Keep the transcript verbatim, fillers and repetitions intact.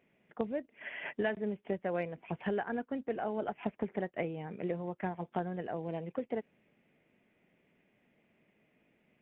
كوفيد لازم ستريت اواي نفحص. هلا انا كنت بالاول افحص كل ثلاث ايام اللي هو كان على القانون الاولاني، كل ثلاث